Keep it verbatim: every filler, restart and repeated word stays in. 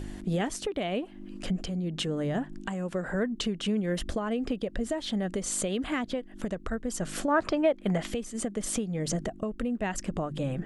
Yesterday, continued Julia, I overheard two juniors plotting to get possession of this same hatchet for the purpose of flaunting it in the faces of the seniors at the opening basketball game.